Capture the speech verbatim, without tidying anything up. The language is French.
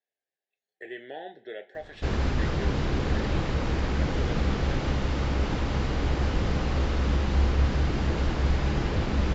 Elle est membre de la Professional Speakers